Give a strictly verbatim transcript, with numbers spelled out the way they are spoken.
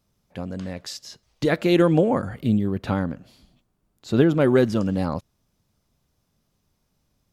on the next decade or more in your retirement. So there's my red zone analysis.